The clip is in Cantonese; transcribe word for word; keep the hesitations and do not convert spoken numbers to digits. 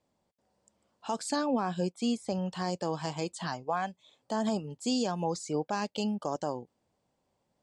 學生話佢知聖泰道係喺柴灣，但係唔知有冇小巴經嗰度